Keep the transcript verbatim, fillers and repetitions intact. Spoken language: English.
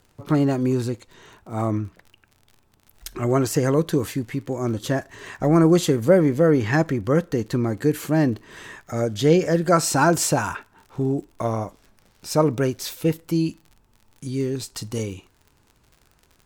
playing that music. Um, I want to say hello to a few people on the chat. I want to wish a very, very happy birthday to my good friend, uh, J. Edgar Salsa, who uh, celebrates fifty years today.